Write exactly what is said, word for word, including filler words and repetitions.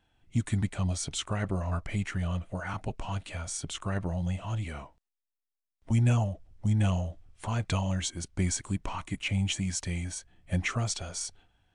You can become a subscriber on our Patreon or Apple Podcasts subscriber-only audio. We know, we know, five dollars is basically pocket change these days, and trust us,